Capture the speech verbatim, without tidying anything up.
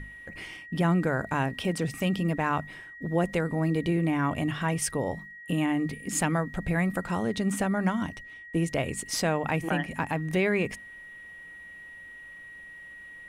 younger. Uh, kids are thinking about what they're going to do now in high school, and some are preparing for college and some are not these days. So I think right. I, I'm very excited